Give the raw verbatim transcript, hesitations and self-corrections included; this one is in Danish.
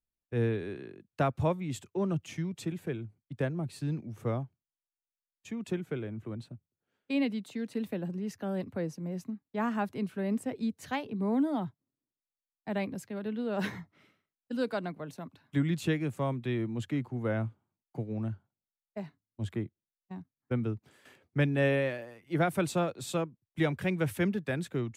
Øh, der er påvist under tyve tilfælde i Danmark siden uge fyrre. tyve tilfælde af influenza. En af de tyve tilfælde har lige skrevet ind på sms'en. Jeg har haft influenza i tre måneder. Er der en, der skriver? Det lyder, det lyder godt nok voldsomt. Bliv lige tjekket for, om det måske kunne være corona. Ja. Måske. Ja. Hvem ved. Men øh, i hvert fald så, så bliver omkring hver femte dansker jo